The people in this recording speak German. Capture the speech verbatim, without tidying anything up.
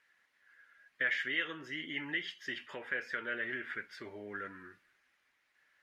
Erschweren Sie ihm nicht, sich professionelle Hilfe zu holen.